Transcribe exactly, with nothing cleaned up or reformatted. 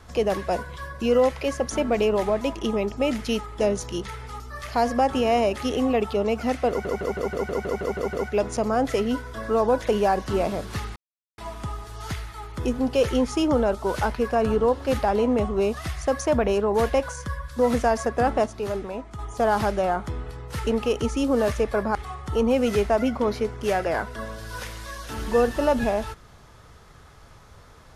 के दम पर यूरोप के सबसे बड़े रोबोटिक इवेंट में जीत दर्ज की। खास बात यह है कि इन लड़कियों ने घर पर उपलब्ध सामान से ही रोबोट तैयार किया है। इनके इसी हुनर को आखिरकार यूरोप के टालिन में हुए सबसे बड़े रोबोटिक्स दो हज़ार सत्रह फेस्टिवल में सराहा गया। इनके इसी हुनर से प्रभावित इन्हें विजेता भी घोषित किया गया। गौरतलब है